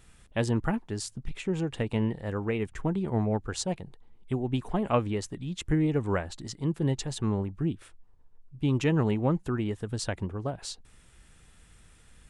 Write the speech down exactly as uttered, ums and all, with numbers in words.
As in practice, the pictures are taken at a rate of twenty or more per second, it will be quite obvious that each period of rest is infinitesimally brief, being generally one thirtieth of a second or less.